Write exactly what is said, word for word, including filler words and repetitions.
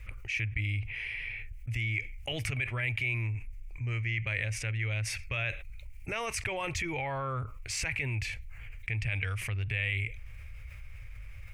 should be the ultimate ranking movie by S W S. But now let's go on to our second contender for the day.